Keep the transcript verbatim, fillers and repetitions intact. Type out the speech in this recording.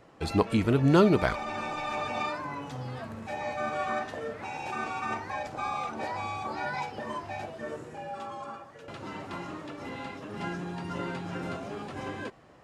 has not even have known about.